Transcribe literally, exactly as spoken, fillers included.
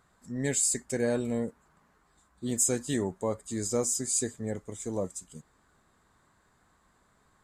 межсекториальную инициативу по активизации всех мер профилактики.